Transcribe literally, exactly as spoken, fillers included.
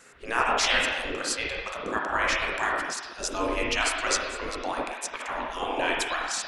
He nodded cheerfully and proceeded with the preparation of breakfast, as though he had just risen from his blankets after a long night's rest.